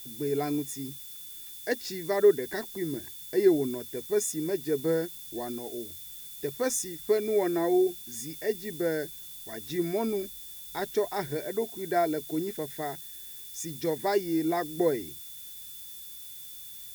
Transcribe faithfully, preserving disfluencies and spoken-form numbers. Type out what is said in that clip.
gbe la ŋuti. Etsi va ɖo ɖekakpui me eye wònɔ teƒe si medze be wòanɔ o. Teƒe si ƒe nuwɔnawo zi edzi be wòadzi mɔnu atsɔ ahe eɖokui ɖa le konyifafa si dzɔ va yi la gbɔe.